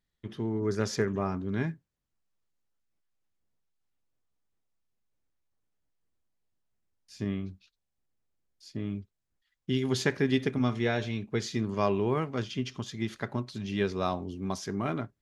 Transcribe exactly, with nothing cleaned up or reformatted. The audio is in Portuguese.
muito exacerbado, né? Sim, sim. E você acredita que uma viagem com esse valor, a gente conseguir ficar quantos dias lá? Uns- Uma semana?